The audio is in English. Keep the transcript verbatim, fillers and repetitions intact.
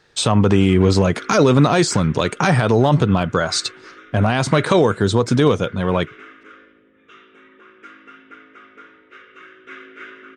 somebody was like, I live in Iceland. Like, I had a lump in my breast. And I asked my coworkers what to do with it. And they were like,